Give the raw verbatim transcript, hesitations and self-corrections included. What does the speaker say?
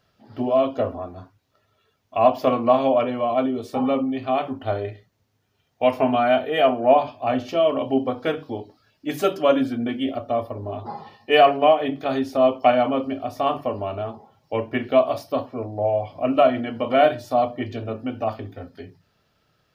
दुआ करवाना। आप सल्लल्लाहु अलैहि वसल्लम ने हाथ उठाए और फरमाया, ए अल्लाह, आयशा और अबू बकर को इज़्ज़त वाली ज़िंदगी अता फरमा। ए अल्लाह, इनका हिसाब क़यामत में आसान फरमाना। और फिर कहा, अस्तग़फिरुल्लाह, अल्लाह इन्हें बग़ैर हिसाब के जन्नत में दाखिल कर दे।